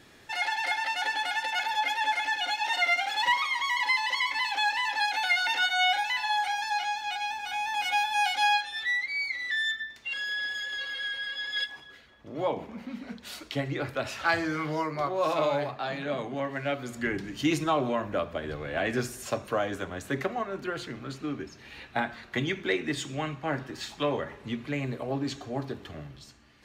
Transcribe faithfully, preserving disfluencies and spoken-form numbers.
Whoa, can you? That's, I didn't warm up. Whoa, sorry. I know, warming up is good. He's not warmed up, by the way. I just surprised him. I said, come on in the dressing room, let's do this. Uh, can you play this one part that's slower? You're playing all these quarter tones.